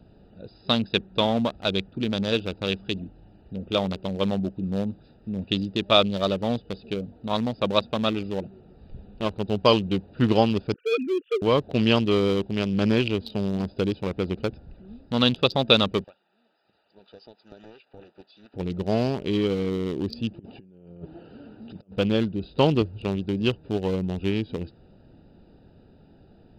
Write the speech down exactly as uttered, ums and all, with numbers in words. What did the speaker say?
cinq septembre avec tous les manèges à tarif réduit. Donc là, on attend vraiment beaucoup de monde. Donc n'hésitez pas à venir à l'avance parce que normalement, ça brasse pas mal le jour-là. Alors quand on parle de plus grande fête de Savoie, combien de, combien de manèges sont installés sur la place de Crète? On a une soixantaine à peu près. Donc soixante manèges pour les petits, pour les grands, et euh, aussi toute une, tout un panel de stands, j'ai envie de dire, pour euh, manger, se rester.